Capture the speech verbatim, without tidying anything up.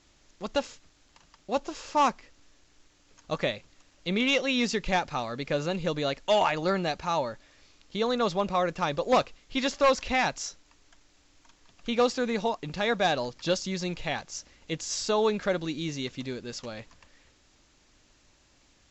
What the f- What the fuck? Okay. Immediately use your cat power, because then he'll be like, oh, I learned that power. He only knows one power at a time, but look, he just throws cats. He goes through the whole entire battle just using cats. It's so incredibly easy if you do it this way.